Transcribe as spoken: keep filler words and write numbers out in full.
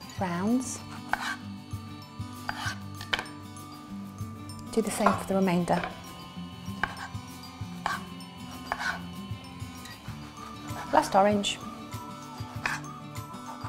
rounds. Do the same for the remainder. Last orange.